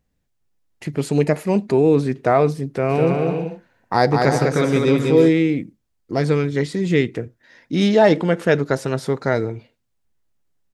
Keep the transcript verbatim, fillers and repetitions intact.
Tipo, eu sou muito afrontoso e tal, então Então, a a educação que ela educação que me ela deu me deu. foi mais ou menos desse jeito. E aí, como é que foi a educação na sua casa?